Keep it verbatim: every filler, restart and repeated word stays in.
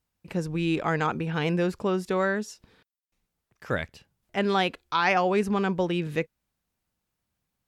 because we are not behind those closed doors. Correct. And like, I always want to believe Vic